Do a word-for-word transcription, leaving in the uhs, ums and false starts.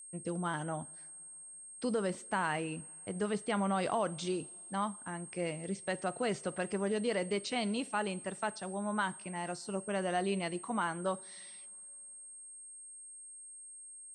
umano. Tu dove stai e dove stiamo noi oggi, no? Anche rispetto a questo, perché voglio dire, decenni fa l'interfaccia uomo-macchina era solo quella della linea di comando.